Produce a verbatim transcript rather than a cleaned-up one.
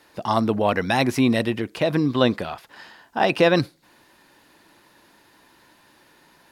the On the Water magazine editor Kevin Blinkoff. Hi, Kevin.